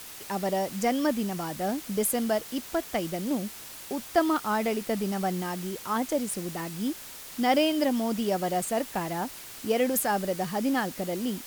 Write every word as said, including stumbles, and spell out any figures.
ಅವರ ಜನ್ಮದಿನವಾದ ಡಿಸೆಂಬರ್ ಇಪ್ಪತ್ತೈದನ್ನು ಉತ್ತಮ ಆಡಳಿತ ದಿನವನ್ನಾಗಿ ಆಚರಿಸುವುದಾಗಿ ನರೇಂದ್ರ ಮೋದಿಯವರ ಸರ್ಕಾರ ಎರಡು ಸಾವಿರದ ಹದಿನಾಲ್ಕರಲ್ಲಿ